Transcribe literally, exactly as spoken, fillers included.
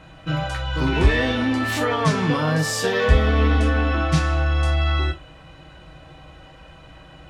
The wind from my sail